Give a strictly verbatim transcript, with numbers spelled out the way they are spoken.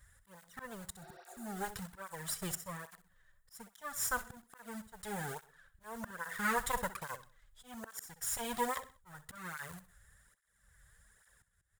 And turning to the cool-looking brothers, he said, "Suggest something for him to do. No matter how difficult, he must succeed in it or die."